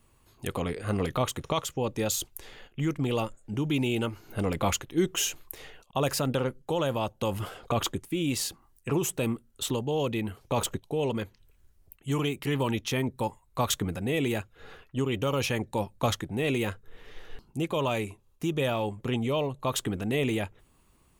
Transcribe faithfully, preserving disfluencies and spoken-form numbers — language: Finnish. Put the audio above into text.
joka oli, hän oli kaksikymmentäkaksivuotias, Lyudmila Dubinina, hän oli kaksikymmentäyksi, Aleksander Kolevatov, kaksikymmentäviisi, Rustem Slobodin, kaksikymmentäkolme, Juri Krivonichenko, kaksikymmentäneljä, Juri Doroshenko, kaksikymmentäneljä, Nikolai Tibeau Brinjol, kaksikymmentäneljä